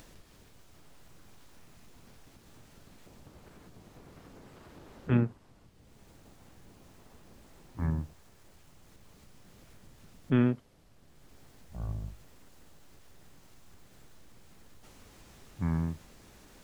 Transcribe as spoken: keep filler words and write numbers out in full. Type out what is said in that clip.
مم. مم. مم. آه. مم.